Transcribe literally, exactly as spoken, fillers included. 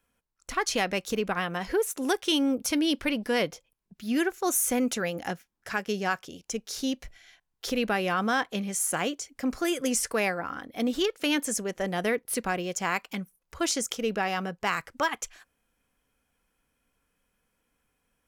Tachi by Kiribayama, who's looking, to me, pretty good. Beautiful centering of Kageyaki to keep Kiribayama in his sight completely square on. And he advances with another Tsupari attack and pushes Kiribayama back. But